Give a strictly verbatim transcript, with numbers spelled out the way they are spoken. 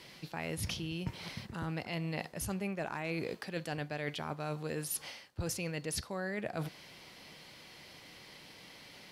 is key. Um, and something that I could have done a better job of was posting in the Discord of